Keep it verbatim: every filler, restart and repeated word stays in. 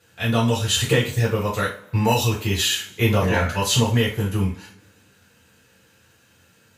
En dan nog eens gekeken te hebben wat er mogelijk is in dat ja. land. Wat ze nog meer kunnen doen.